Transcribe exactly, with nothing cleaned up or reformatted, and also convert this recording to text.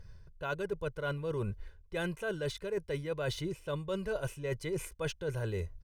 कागदपत्रांवरून त्यांचा लष्कर ए तैयबाशी संबंध असल्याचे स्पष्ट झाले.